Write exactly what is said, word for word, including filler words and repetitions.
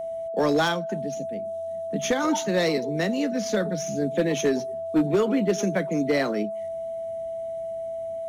or allowed to dissipate. The challenge today is many of the surfaces and finishes we will be disinfecting daily